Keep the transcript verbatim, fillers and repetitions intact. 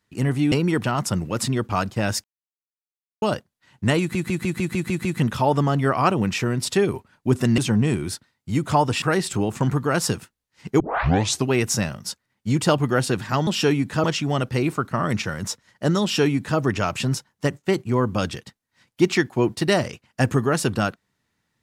Interview, name your dots on what's in your podcast. What? Now you, you, you, you, you, you, you can call them on your auto insurance too. With the News or News, you call the price tool from Progressive. It works the way it sounds. You tell Progressive how they'll show you how much you want to pay for car insurance, and they'll show you coverage options that fit your budget. Get your quote today at Progressive dot com.